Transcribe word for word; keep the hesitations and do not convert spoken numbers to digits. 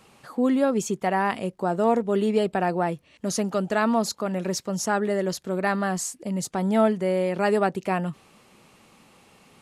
Julio visitará Ecuador, Bolivia y Paraguay. Nos encontramos con el responsable de los programas en español de Radio Vaticano.